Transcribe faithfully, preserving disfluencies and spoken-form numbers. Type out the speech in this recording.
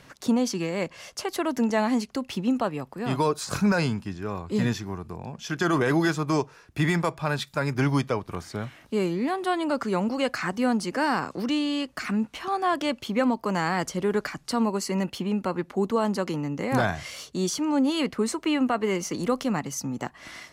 기내식에 최초로 등장한 한식도 비빔밥이었고요. 이거 상당히 인기죠. 기내식으로도. 예. 실제로 외국에서도 비빔밥 파는 식당이 늘고 있다고 들었어요. 예, 일 년 전인가 그 영국의 가디언지가 우리 간편하게 비벼 먹거나 재료를 갖춰 먹을 수 있는 비빔밥을 보도한 적이 있는데요. 네. 이 신문이 돌솥 비빔밥에 대해서 이렇게 말했습니다.